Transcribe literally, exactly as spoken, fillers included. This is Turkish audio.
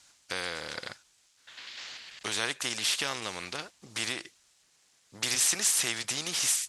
Ee, özellikle ilişki anlamında biri birisini sevdiğini his